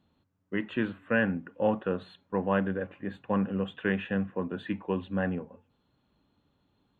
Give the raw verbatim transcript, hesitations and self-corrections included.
Ritchie's friend Otis provided at least one illustration for the sequel's manual.